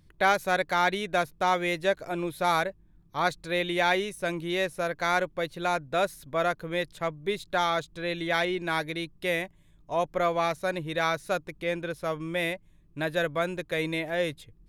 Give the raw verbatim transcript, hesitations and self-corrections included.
एकटा सरकारी दस्तावेजक अनुसार ऑस्ट्रेलियाइ सङ्घीय सरकार पछिला दस बरखमे छब्बीसटा ऑस्ट्रेलियाइ नागरिककेँ अप्रवासन हिरासत केन्द्रसभमे नजरबन्द कयने अछि।